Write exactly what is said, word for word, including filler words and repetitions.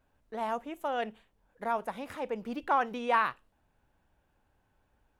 แล้วพี่เฟิร์นเราจะให้ใครเป็นพิธีกรดีอะ